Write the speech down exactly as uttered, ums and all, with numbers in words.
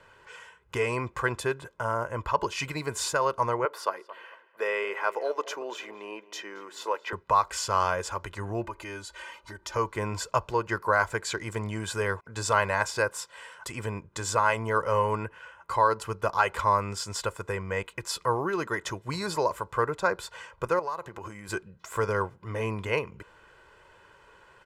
game printed uh, and published. You can even sell it on their website. They have all the tools you need to select your box size, how big your rulebook is, your tokens, upload your graphics, or even use their design assets to even design your own cards with the icons and stuff that they make. It's a really great tool. We use it a lot for prototypes, but there are a lot of people who use it for their main game.